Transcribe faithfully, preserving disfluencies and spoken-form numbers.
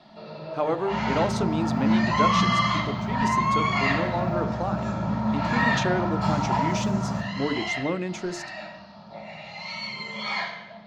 However, it also means many deductions people previously took will no longer apply, including charitable contributions, mortgage loan interest,